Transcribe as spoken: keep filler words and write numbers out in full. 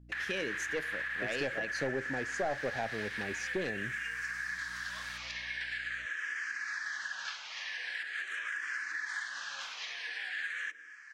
the kid, it's different, right? It's different. Like, so with myself, what happened with my skin...